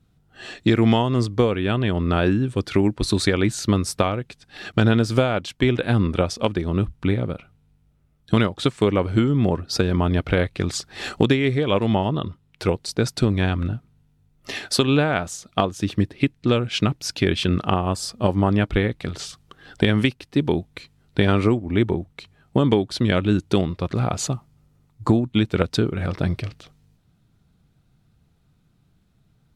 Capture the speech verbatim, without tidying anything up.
I romanens början är hon naiv och tror på socialismen starkt, men hennes världsbild ändras av det hon upplever. Hon är också full av humor, säger Manja Präkels, och det är hela romanen, trots dess tunga ämne. Så läs Als ich mit Hitler Schnapskirchen aß av Manja Präkels. Det är en viktig bok, det är en rolig bok och en bok som gör lite ont att läsa. God litteratur helt enkelt.